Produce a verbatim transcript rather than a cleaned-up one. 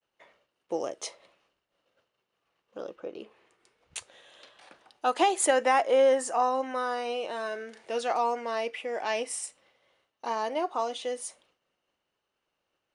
bullet. Really pretty. Okay, so that is all my, um, those are all my Pure Ice uh, nail polishes.